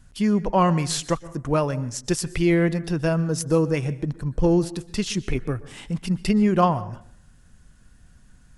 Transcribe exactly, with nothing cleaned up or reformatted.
Cube armies struck the dwellings, disappeared into them as though they had been composed of tissue paper, and continued on.